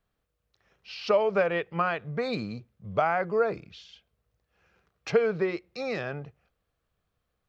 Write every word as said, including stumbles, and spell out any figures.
so that it might be by grace, to the end